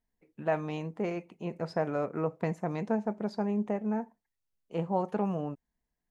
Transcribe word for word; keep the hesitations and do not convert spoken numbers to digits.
La mente, y- o sea, lo- los pensamientos de esa persona interna es otro mundo.